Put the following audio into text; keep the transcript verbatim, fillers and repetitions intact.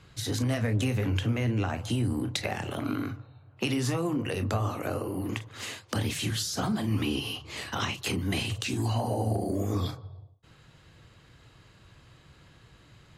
This is never given to men like you, Talon. It is only borrowed. But if you summon me, I can make you whole.